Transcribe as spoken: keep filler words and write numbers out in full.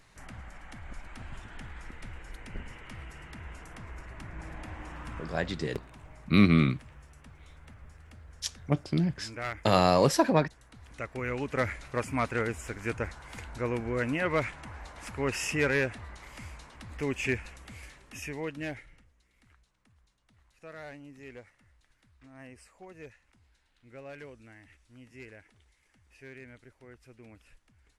I'm glad you did. Mm-hmm. What's next? Да. Uh, let's talk about... Такое утро, просматривается где-то голубое небо сквозь серые тучи. Сегодня вторая неделя на исходе, гололедная неделя. Все время приходится думать,